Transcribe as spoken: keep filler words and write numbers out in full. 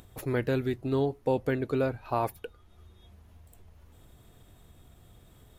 of metal with no perpendicular haft.